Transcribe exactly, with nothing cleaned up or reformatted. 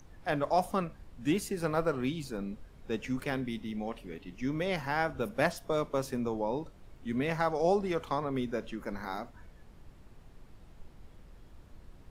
And often this is another reason that you can be demotivated. You may have the best purpose in the world. You may have all the autonomy that you can have,